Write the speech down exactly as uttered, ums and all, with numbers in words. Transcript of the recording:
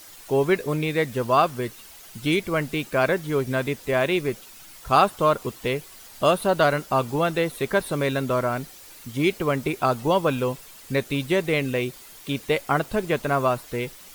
Covid ਉੱਨੀ ਦੇ ਜਵਾਬ ਵਿੱਚ ਜੀ ਟਵੰਟੀ ਕਾਰਜ ਯੋਜਨਾ ਦੀ ਤਿਆਰੀ ਵਿੱਚ ਖਾਸ ਤੌਰ ਉੱਤੇ ਅਸਾਧਾਰਣ ਆਗੂਆਂ ਦੇ ਸਿਖਰ ਸੰਮੇਲਨ ਦੌਰਾਨ ਜੀ ਟਵੰਟੀ ਆਗੂਆਂ ਵੱਲੋਂ ਨਤੀਜੇ ਦੇਣ ਲਈ ਕੀਤੇ ਅਣਥੱਕ ਯਤਨਾਂ ਵਾਸਤੇ